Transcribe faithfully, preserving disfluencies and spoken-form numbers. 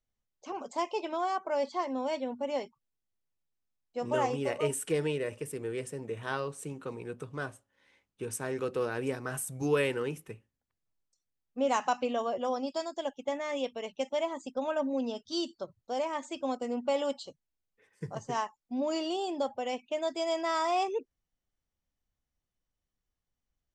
Chamo, ¿sabes qué? Yo me voy a aprovechar y me voy a llevar un periódico. Yo por No, ahí mira, tengo, es que mira, es que si me hubiesen dejado cinco minutos más, yo salgo todavía más bueno, ¿viste? mira, papi, lo, lo bonito no te lo quita nadie, pero es que tú eres así como los muñequitos, tú eres así como tener un peluche. O sea, muy lindo, pero es que no tiene nada de